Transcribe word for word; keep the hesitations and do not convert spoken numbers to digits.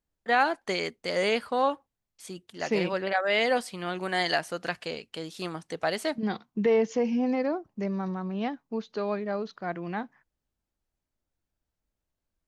Ahora te, te dejo si la querés Sí, volver a ver o si no alguna de las otras que, que dijimos, ¿te parece? no, de ese género, de Mamma Mía, justo voy a ir a buscar una.